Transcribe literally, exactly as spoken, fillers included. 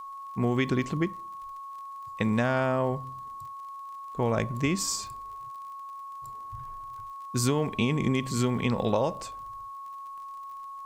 move it a little bit. And now go like this. Zoom in, you need to zoom in a lot.